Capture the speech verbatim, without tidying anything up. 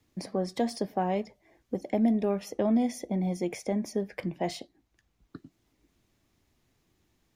was justified with Emmendorf's illness and his extensive confession.